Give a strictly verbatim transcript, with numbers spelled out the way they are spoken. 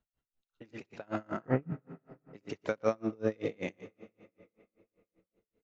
el que está, el que está tratando de,